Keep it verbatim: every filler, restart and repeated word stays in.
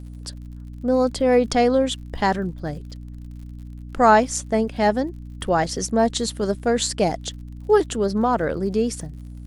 Military Tailor's Pattern Plate. Price, thank heaven, twice as much as for the first sketch, which was moderately decent.